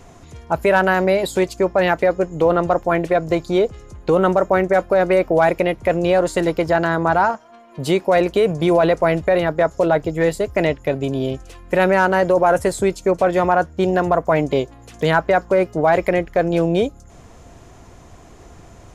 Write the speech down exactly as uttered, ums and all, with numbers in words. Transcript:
अब फिर आना है हमें स्विच के ऊपर। यहाँ पे आप दो नंबर पॉइंट पे आप देखिए, दो नंबर पॉइंट पे आपको यहाँ पे एक वायर कनेक्ट करनी है और उसे लेके जाना है हमारा जी कॉइल के बी वाले पॉइंट पर। यहाँ पे आपको लाके जो है इसे कनेक्ट कर देनी है। फिर हमें आना है दोबारा से स्विच के ऊपर जो हमारा तीन नंबर पॉइंट है, तो यहाँ पे आपको एक वायर कनेक्ट करनी होंगी